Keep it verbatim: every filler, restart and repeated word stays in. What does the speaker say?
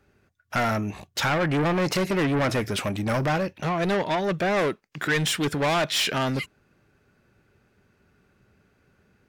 Um, Tyler, do you want me to take it, or do you want to take this one? Do you know about it? Oh, I know all about Grinch with Watch on the